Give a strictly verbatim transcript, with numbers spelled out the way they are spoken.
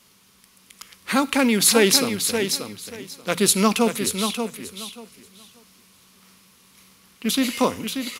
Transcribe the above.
How can you say, can something, you say something that is not obvious? That is not obvious? Do you see the point? Do you see the point?